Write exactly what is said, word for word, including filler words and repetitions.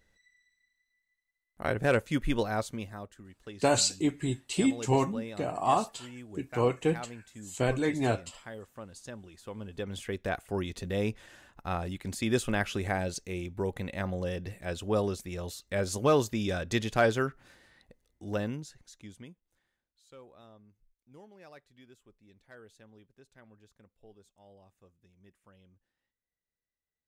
All right, I've had a few people ask me how to replace das Epithet-Wort bedeutet verlängert. Entire front assembly. So I'm going to demonstrate that for you today. Uh, you can see this one actually has a broken AMOLED as well as the as well as the uh, digitizer lens. Excuse me. So um, normally I like to do this with the entire assembly, but this time we're just going to pull this all off of the mid-frame.